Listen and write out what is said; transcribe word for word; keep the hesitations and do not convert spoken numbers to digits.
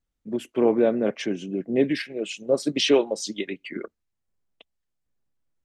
bu problemler çözülür? Ne düşünüyorsun? Nasıl bir şey olması gerekiyor?